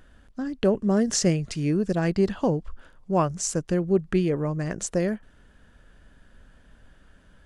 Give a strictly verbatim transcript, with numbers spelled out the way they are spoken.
I don't mind saying to you that I did hope once that there would be a romance there.